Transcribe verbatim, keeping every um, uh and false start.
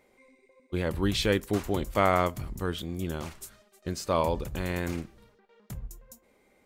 We have Reshade four point five version, you know, installed, and